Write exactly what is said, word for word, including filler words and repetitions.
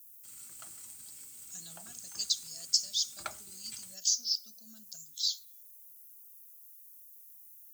En el marc d'aquests viatges va produir diversos documentals.